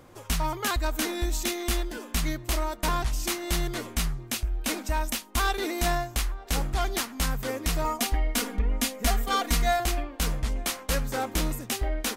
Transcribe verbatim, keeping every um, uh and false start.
Omega Vision, Keep Production, King Just Marie, Otonya Mavenito, Yefarike, Ebza Buzi.